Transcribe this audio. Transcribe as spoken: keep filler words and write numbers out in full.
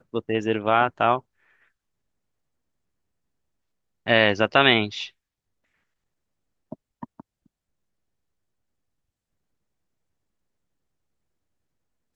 você reservar e tal. É, exatamente.